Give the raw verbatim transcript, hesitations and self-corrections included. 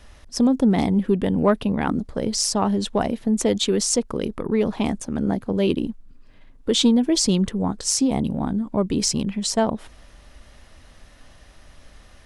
Some of the men who'd been working around the place saw his wife and said she was sickly but real handsome and like a lady, but she never seemed to want to see anyone or be seen herself.